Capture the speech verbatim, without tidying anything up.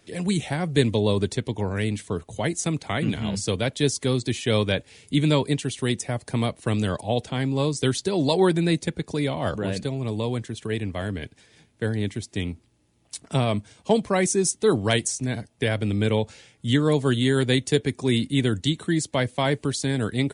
And we have been below the typical range for quite some time now. Mm-hmm. So that just goes to show that even though interest rates have come up from their all-time lows, they're still lower than they typically are. Right. We're still in a low interest rate environment. Very interesting. Um, home prices, they're right smack dab in the middle. Year over year, they typically either decrease by five percent or increase